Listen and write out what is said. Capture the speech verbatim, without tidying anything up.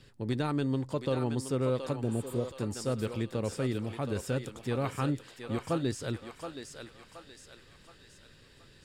وبدعم من قطر ومصر قدمت في وقت سابق لطرفي المحادثات اقتراحا يقلص